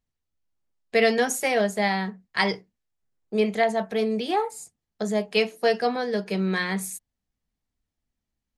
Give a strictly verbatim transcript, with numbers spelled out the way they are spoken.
Pero no sé, o sea, al, mientras aprendías, o sea, ¿qué fue como lo que más